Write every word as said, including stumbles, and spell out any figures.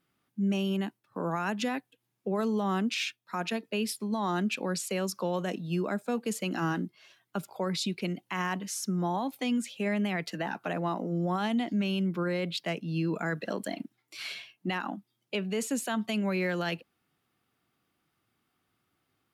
main project or launch, project-based launch or sales goal that you are focusing on. Of course, you can add small things here and there to that, but I want one main bridge that you are building. Now, if this is something where you're like,